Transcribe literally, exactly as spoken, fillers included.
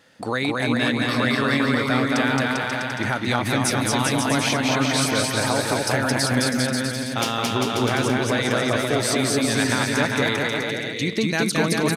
Great, Great and then cratering without doubt. You have the offensive line question marks, the health of Terrence Smith, uh, who, who hasn't played a full season in a half decade. Do you think that's going to